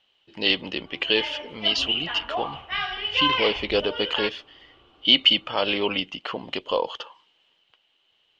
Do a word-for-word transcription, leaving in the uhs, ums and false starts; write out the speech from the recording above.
Neben dem Begriff Mesolithikum viel häufiger der Begriff Epipaläolithikum gebraucht.